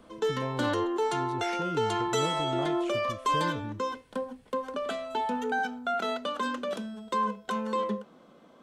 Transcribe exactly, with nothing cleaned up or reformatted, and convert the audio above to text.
No, it was a shame, but noble knights should be fair to him.